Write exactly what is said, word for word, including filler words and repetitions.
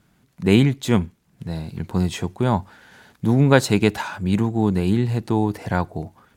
내일쯤 네, 일 보내주셨고요. 누군가 제게 다 미루고 내일 해도 되라고